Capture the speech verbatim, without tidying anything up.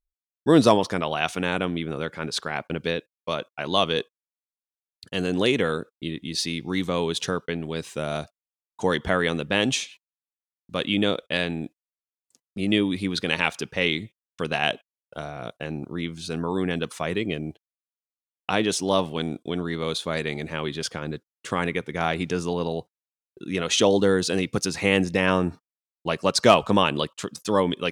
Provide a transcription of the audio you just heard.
Maroon's almost kind of laughing at him, even though they're kind of scrapping a bit, but I love it. And then later, you, you see Revo is chirping with uh, Corey Perry on the bench, but you know, and you knew he was going to have to pay for that. Uh, and Reeves and Maroon end up fighting, and I just love when when Revo is fighting and how he's just kind of trying to get the guy. He does a little, you know, shoulders, and he puts his hands down, like, "Let's go, come on, like tr- throw me, like